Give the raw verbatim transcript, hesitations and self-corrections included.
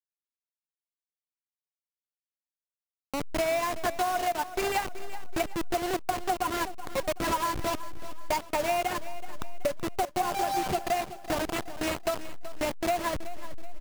Esta torre vacía y escuchamos un paso bajar, que está bajando la escalera del piso cuatro al piso tres, se van subiendo de tres al